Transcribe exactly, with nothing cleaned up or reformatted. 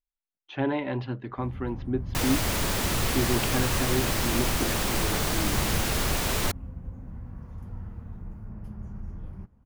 Cheney entered the conference mid-speed, choosing Calipari as the midfield acting referee.